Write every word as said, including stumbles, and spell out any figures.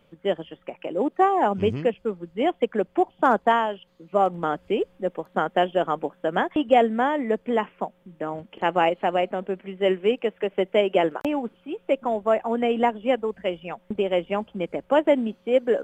vous dire jusqu'à quelle hauteur, mais mm-hmm. ce que je peux vous dire, c'est que le pourcentage va augmenter, le pourcentage de remboursement, également le plafond. Donc, ça va être, ça va être un peu plus élevé que ce que c'était également. Et aussi, c'est qu'on va, on a élargi à d'autres régions. Des régions qui n'étaient pas admissibles